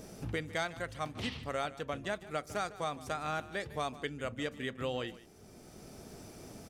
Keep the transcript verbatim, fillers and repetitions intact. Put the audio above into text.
เป็นการกระทำผิดพระราชบัญญัติรักษาความสะอาดและความเป็นระเบียบเรียบร้อย